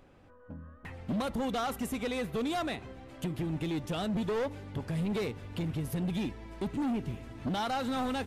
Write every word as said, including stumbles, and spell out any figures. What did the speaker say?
मत हो उदास किसी के लिए इस दुनिया में, क्योंकि उनके लिए जान भी दो तो कहेंगे कि इनकी जिंदगी इतनी ही थी। नाराज ना होना